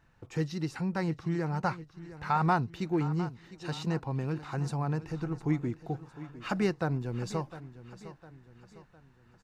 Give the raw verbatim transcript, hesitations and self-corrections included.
죄질이 상당히 불량하다. 다만 피고인이 자신의 범행을 반성하는 태도를 보이고 있고 합의했다는 점에서